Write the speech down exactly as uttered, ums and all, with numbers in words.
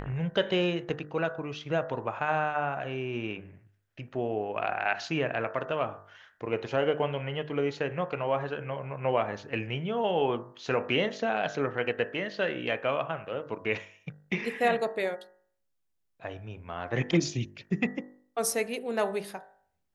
¿Nunca te, te picó la curiosidad por bajar eh, tipo así a, a la parte de abajo? Porque tú sabes que cuando a un niño tú le dices, no, que no bajes, no, no, no bajes, el niño se lo piensa, se lo requete piensa y acaba bajando, ¿eh? Porque, Hice algo peor. ay, mi madre, que sí. Conseguí una ouija.